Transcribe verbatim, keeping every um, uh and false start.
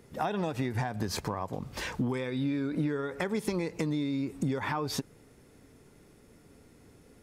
I don't know if you have this problem where you, you're, everything in the, your house